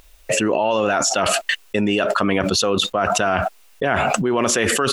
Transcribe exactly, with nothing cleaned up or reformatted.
through all of that stuff in the upcoming episodes. But uh, yeah, we want to say first